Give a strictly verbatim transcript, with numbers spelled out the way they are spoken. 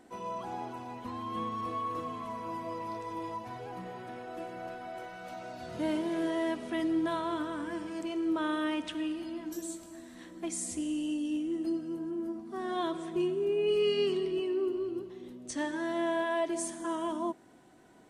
Every night in my dreams I see you, I feel you. That is how